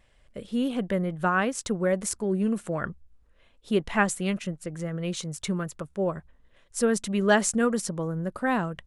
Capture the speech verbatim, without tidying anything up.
that he had been advised to wear the school uniform. He had passed the entrance examinations two months before, so as to be less noticeable in the crowd.